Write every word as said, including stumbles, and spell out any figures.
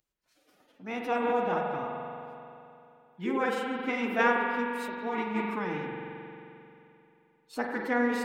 Commander on war dot com. U S U K vow to keep supporting Ukraine. Secretary of